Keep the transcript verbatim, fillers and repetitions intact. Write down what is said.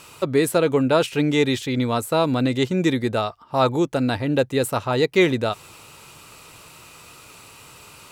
ಬೇಸರಗೊಂಡ ಶೃಂಗೇರಿ ಶ್ರೀನಿವಾಸ ಮನೆಗೆ ಹಿಂದಿರುಗಿದ ಹಾಗೂ ತನ್ನ ಹೆಂಡತಿಯ ಸಹಾಯ ಕೇಳಿದ.